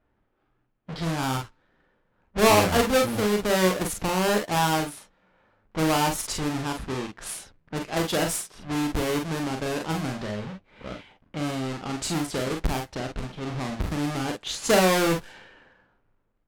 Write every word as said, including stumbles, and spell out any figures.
Yeah. Well, yeah. I will say, though, as far as the last two and a half weeks, like, I just reburied my mother on Monday, right. and on Tuesday packed up and came home pretty much. So